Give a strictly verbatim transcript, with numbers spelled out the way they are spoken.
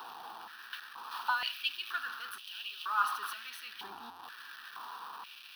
Uh, thank you for the bits, Daddy Ross. Did somebody say drinking?